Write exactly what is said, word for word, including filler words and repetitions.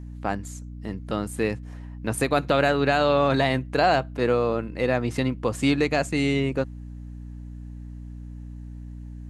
fans. Entonces, no sé cuánto habrá durado las entradas, pero era misión imposible casi.